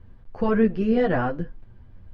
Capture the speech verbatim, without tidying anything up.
korrugerad